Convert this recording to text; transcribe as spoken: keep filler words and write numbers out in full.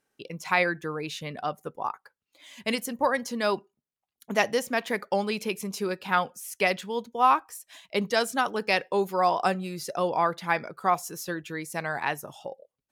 the entire duration of the block. And it's important to note that this metric only takes into account scheduled blocks and does not look at overall unused O R time across the surgery center as a whole.